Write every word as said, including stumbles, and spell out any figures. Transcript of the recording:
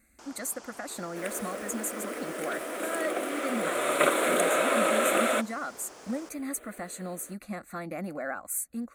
Just the professional your small business was looking for. But you didn't have one, because you didn't use LinkedIn Jobs. LinkedIn has professionals you can't find anywhere else, including